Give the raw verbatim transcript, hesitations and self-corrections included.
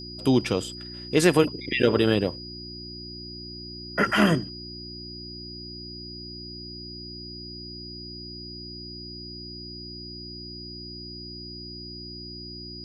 cartuchos. Ese fue el primero primero.